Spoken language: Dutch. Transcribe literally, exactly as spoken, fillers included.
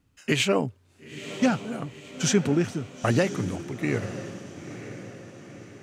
Is zo. Ja, ja. Zo simpel ligt het. Maar jij kunt nog parkeren.